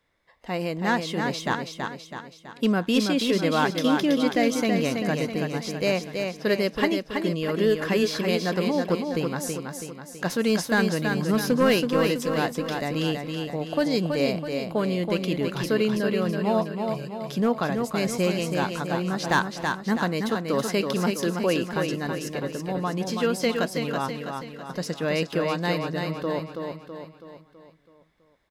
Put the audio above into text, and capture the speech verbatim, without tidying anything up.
大変な週でした。今 ビーシー 州では緊急事態宣言が出ていまして、それでパニックによる買い占めなども起こっています。ガソリンスタンドにものすごい行列ができたり、こう個人で購入できるガソリンの量にも、えー、昨日からですね制限がかかりました。なんかねちょっと世紀末っぽい感じなんですけれども、まあ、日常生活には私たちは影響はないので本当